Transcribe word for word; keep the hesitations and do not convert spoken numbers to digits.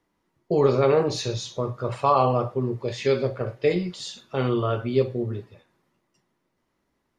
Ordenances pel que fa a la col·locació de cartells en la via pública.